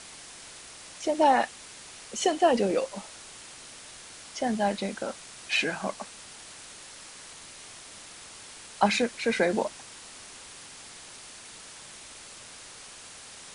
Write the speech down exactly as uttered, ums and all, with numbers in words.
现在现在就有，现在这个时候啊，是是水果。